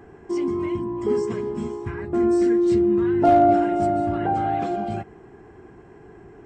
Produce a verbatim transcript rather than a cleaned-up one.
Same thing. It was like, I've been searching my life to find my own place.